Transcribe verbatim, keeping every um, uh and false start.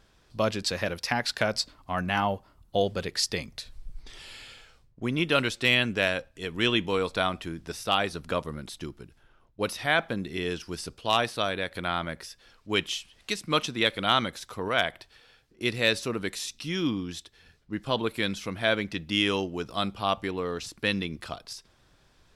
Budgets ahead of tax cuts are now all but extinct. We need to understand that it really boils down to the size of government, stupid. What's happened is with supply-side economics, which gets much of the economics correct, it has sort of excused Republicans from having to deal with unpopular spending cuts.